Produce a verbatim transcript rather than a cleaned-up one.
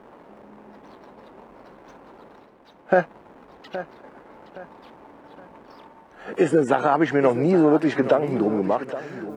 Ist eine Sache, habe ich mir noch nie so wirklich Gedanken drum gemacht.